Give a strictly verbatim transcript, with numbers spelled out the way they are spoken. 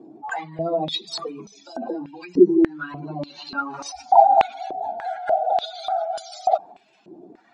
I know I should sleep, but the voices in my head don't.